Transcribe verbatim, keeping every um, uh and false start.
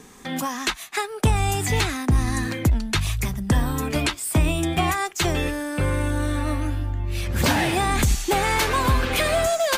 함께이지 않아 나도 너를 생각 중 우리야 내 몫하는